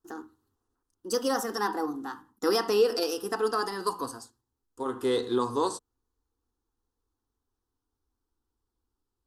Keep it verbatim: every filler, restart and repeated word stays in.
Yo quiero hacerte una pregunta. Te voy a pedir eh, que esta pregunta va a tener dos cosas. Porque los dos